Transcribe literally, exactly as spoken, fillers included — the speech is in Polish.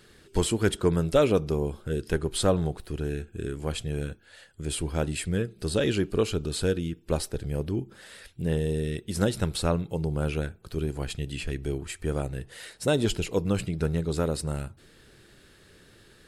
posłuchać komentarza do tego psalmu, który właśnie wysłuchaliśmy, to zajrzyj proszę do serii Plaster Miodu i znajdź tam psalm o numerze, który właśnie dzisiaj był śpiewany. Znajdziesz też odnośnik do niego zaraz na